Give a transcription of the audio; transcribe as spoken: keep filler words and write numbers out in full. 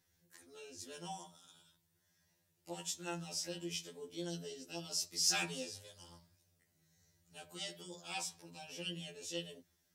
звено почна на следващата година да издава списание звено, на което аз в продължение на седем